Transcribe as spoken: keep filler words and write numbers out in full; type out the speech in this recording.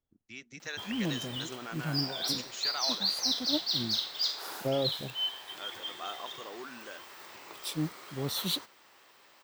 دي دي ثلاث ميكانيزم لازم انا انا امشي في الشارع اقعد اه افضل اقول